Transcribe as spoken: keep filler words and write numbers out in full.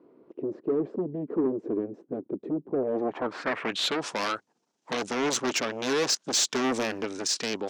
It can scarcely be coincidence that the two poles which have suffered so far are those which are nearest the stove end of the stable.